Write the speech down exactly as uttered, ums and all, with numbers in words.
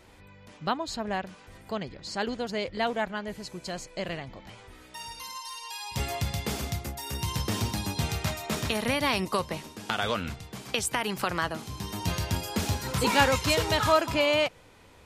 Vamos a hablar con ellos. Saludos de Laura Hernández, escuchas Herrera en COPE. Herrera en COPE. Aragón. Estar informado. Y claro, ¿quién mejor que